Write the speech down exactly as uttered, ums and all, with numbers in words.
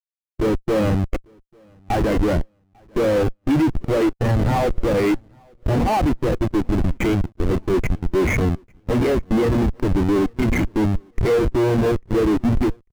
but um, I digress. So he did play Sam Howell played, and obviously I think there's going to be changes to the head coaching position. And yes, the enemy could be really interesting character in this, whether he gets